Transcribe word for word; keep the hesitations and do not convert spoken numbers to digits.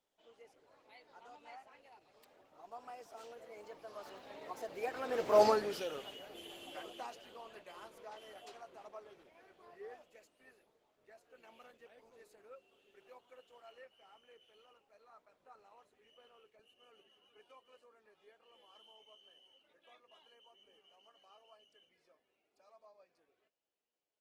ఏం చెప్తాను బాసు, ఒకసారి థియేటర్లో మీరు ప్రోమోలు చూశారు, ఫంటాస్టిక్గా ఉంది, డాన్స్ కానీ ఎక్కడ తడబడలేదు, జస్ట్ జస్ట్ నెంబర్ అని చెప్పి ప్రూవ్ చేశాడు. ప్రతి ఒక్కరు చూడాలి, ఫ్యామిలీ పిల్లలు పిల్ల పెద్ద లవర్స్ విడిపోయిన వాళ్ళు కలిసిన వాళ్ళు ప్రతి ఒక్కరు చూడండి. థియేటర్లో మారుమోగిపోతున్నాయి, రికార్డులు బద్దలైపోతున్నాయి. తమ్ముడు బాగా వాయించాడు, బీజం చాలా బాగా వాయించాడు.